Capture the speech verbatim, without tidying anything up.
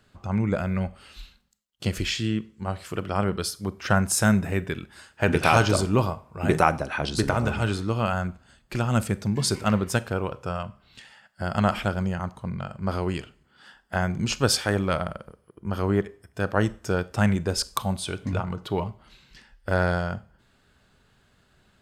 تعملوه لانه كان في شيء ما بعرف كيف بالعربي بس وترانسند هيدا هيدا الحاجز اللغه بيتعدى الحاجز بيتعدى الحاجز اللغه and كل العالم فيها تنبسط. انا بتذكر وقتها انا احلى غنيه عندكم مغاوير and مش بس حيلا مغاوير تبعيت تايني ديسك كونسرت اللي عملتوها.